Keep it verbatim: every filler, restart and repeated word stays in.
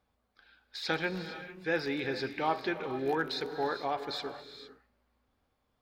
Sutton Vesey has adopted a ward support officer.